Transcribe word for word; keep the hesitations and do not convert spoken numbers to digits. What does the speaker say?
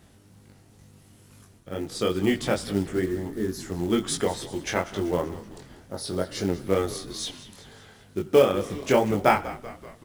And so the New Testament reading is from Luke's Gospel, chapter one, a selection of verses. The birth of John the Baptist.